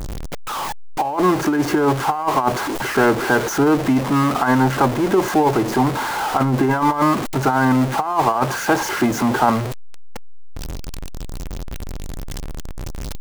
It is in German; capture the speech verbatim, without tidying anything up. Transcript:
Ordentliche Fahrradstellplätze bieten eine stabile Vorrichtung, an der man sein Fahrrad festschließen kann.